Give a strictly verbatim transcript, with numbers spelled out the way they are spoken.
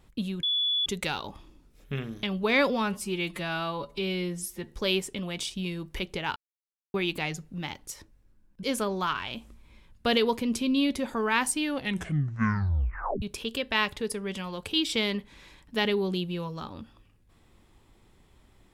you to go. Hmm. And where it wants you to go is the place in which you picked it up, where you guys met. It is a lie, but it will continue to harass you and convince you take it back to its original location that it will leave you alone.